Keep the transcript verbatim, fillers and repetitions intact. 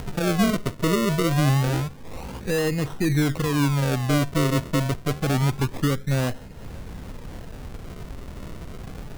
Але знаєте, коли йде війна, на сході України, до якої Росія безпосередньо причетна,